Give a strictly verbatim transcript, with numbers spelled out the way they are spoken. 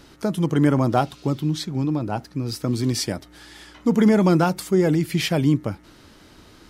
tanto no primeiro mandato quanto no segundo mandato que nós estamos iniciando. No primeiro mandato foi a Lei Ficha Limpa,